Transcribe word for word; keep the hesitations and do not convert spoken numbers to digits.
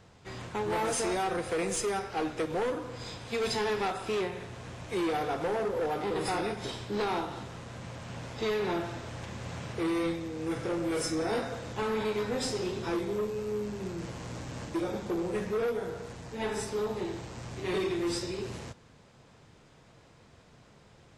Lo que hacía referencia al temor you were talking about fear. Y al amor o al conocimiento. Love. Fear, love. En nuestra universidad Our university, hay un, digamos, como un eslogan. We have a slogan in our university.